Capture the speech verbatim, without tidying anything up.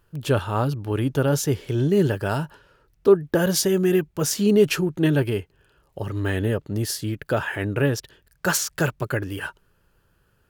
जहाज बुरी तरह से हिलने लगा तो डर से मेरे पसीने छूटने लगे और मैंने अपनी सीट का हैंडरेस्ट कसकर पकड़ लिया।